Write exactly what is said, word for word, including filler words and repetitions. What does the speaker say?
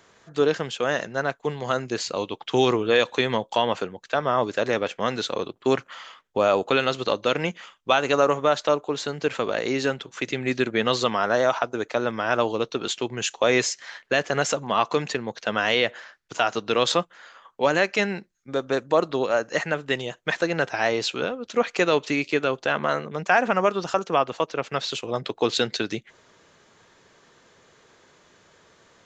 برضه رخم شويه ان انا اكون مهندس او دكتور وليا قيمه وقامه في المجتمع، وبالتالي ابقى مهندس او دكتور و- وكل الناس بتقدرني، وبعد كده اروح بقى اشتغل كول سنتر فبقى ايجنت، وفي تيم ليدر بينظم عليا، وحد بيتكلم معايا لو غلطت باسلوب مش كويس لا يتناسب مع قيمتي المجتمعيه بتاعه الدراسه. ولكن ب- ب- برضو احنا في دنيا محتاجين نتعايش، بتروح كده وبتيجي كده وبتاع. ما ما انت عارف انا برضو دخلت بعد فتره في نفس شغلانه الكول سنتر دي.